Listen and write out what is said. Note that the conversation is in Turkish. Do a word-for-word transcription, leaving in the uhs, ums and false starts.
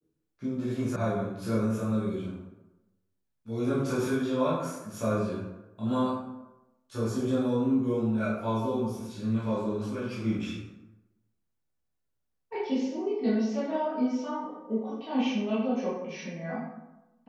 Gündelik insan harbiden sıradan insanları göreceğim. O yüzden çalışabileceğim alan kısıtlı sadece. Ama çalışabileceğim alanın yoğun, yani fazla olması, seçeneğinin fazla olması bence çok iyi bir şey. Ya kesinlikle. Mesela insan okurken şunları da çok düşünüyor.